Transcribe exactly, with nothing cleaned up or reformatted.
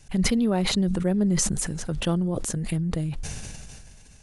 Continuation of the reminiscences of John Watson, M D